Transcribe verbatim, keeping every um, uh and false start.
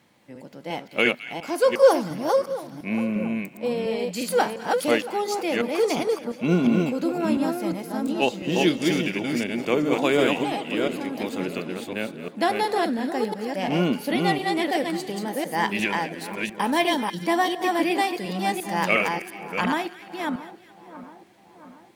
ということで、はい、家族愛のうん、えー、実は結婚してろくねん、はい、子供はいませんね。さんにん。あ、にじゅうきゅうでろくねん、だいぶ早い。いや、結婚されたんですね。旦那とは仲良くて、うん、それなりに仲良くしていますが、うん、あ, あまりいたわってくれないと言いますか、あ甘い